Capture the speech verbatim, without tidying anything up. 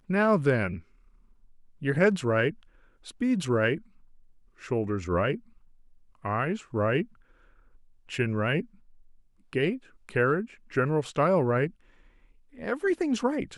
Now then, your head's right, speed's right, shoulders right, eyes right, chin right, gait, carriage, general style right. Everything's right.